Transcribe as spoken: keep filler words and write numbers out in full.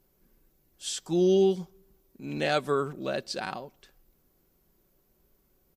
School never lets out.